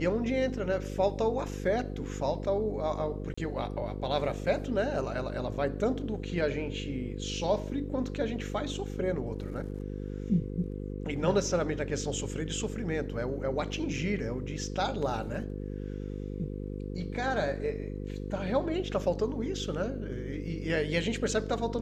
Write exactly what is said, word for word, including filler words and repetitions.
E é onde entra, né? Falta o afeto, falta o... A, a, porque a, a palavra afeto, né? Ela, ela, ela vai tanto do que a gente sofre quanto que a gente faz sofrer no outro, né? E não necessariamente a questão sofrer de sofrimento, é o, é o atingir, é o de estar lá, né? E, cara, é, tá, realmente tá faltando isso, né? E, e, e a gente percebe que tá faltando